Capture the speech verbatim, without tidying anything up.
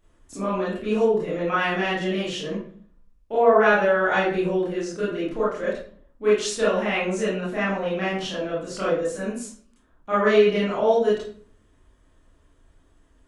moment behold him in my imagination, or rather I behold his goodly portrait, which still hangs in the family mansion of the Stuyvesants, arrayed in all that